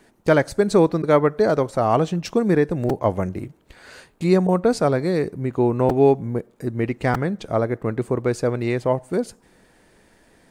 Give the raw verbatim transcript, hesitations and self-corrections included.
చాలా ఎక్స్పెన్సివ్ అవుతుంది కాబట్టి అది ఒకసారి ఆలోచించుకొని మీరైతే మూవ్ అవ్వండి. కియా మోటార్స్ అలాగే మీకు నోవో మెడికామెంట్ అలాగే twenty four by seven A softwares